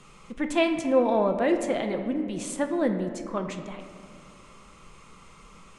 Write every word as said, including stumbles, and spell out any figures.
They pretend to know all about it, and it wouldn't be civil in me to contradict.